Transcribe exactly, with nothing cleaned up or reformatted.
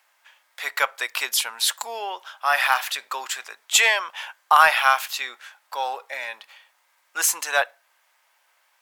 pick up the kids from school. I have to go to the gym. I have to go and listen to that